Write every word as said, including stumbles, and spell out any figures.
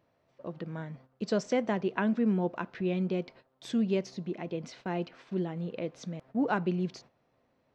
of the man. It was said that the angry mob apprehended two yet to be identified Fulani herdsmen who are believed